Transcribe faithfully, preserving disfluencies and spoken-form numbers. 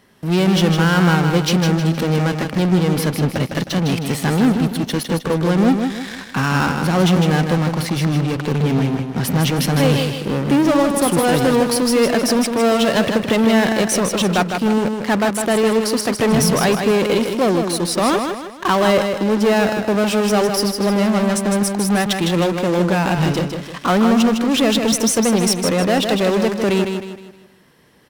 Viem, že mám a väčšina ľudí to nemá, tak nebudem sa tým pretrčať, nechce sa mi byť súčasťou problému a záleží mi na tom, ako si žijú ľudia, ktorí nemajú a snažím sa na nich sústrediť. Tým som chcela povedať, že ten luxus je, ako som už povedal, že napríklad pre mňa, jak som, že babkin kabát starý je luxus, tak pre mňa sú aj tie rifle luxuso. Ale ľudia považujú za luxus podľa mňa hlavne na Slovensku značky, že veľké logá a teda. Ale oni možno túžia, že keď to sebe nevysporiadaš, takže ľudia, ktorí